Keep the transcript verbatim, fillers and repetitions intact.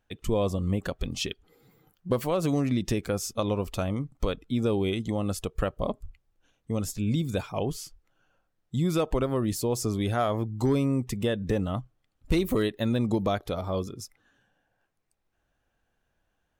like two hours on makeup and shit. But for us, it won't really take us a lot of time. But either way, you want us to prep up. You want us to leave the house, use up whatever resources we have, going to get dinner, pay for it, and then go back to our houses.